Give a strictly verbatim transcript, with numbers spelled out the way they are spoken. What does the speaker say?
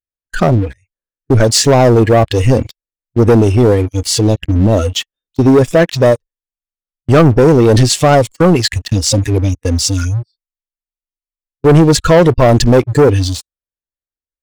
Conway, who had slyly dropped a hint, within the hearing of Selectman Mudge, to the effect that young Bailey and his five cronies could tell something about themselves. When he was called upon to make good his